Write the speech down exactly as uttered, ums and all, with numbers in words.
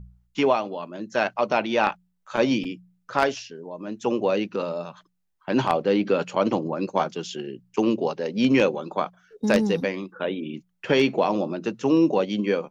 希望我们在澳大利亚可以开始我们中国一个很好的一个传统文化，就是中国的音乐文化，在这边可以推广我们的中国音乐